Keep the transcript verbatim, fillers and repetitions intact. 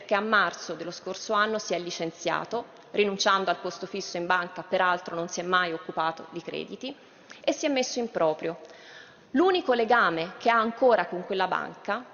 che a marzo dello scorso anno si è licenziato, rinunciando al posto fisso in banca, peraltro non si è mai occupato di crediti, e si è messo in proprio. L'unico legame che ha ancora con quella banca